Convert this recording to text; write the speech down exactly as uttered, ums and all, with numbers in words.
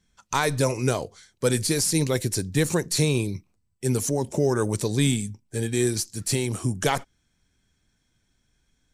I don't know, but it just seems like it's a different team in the fourth quarter with a lead than it is the team who got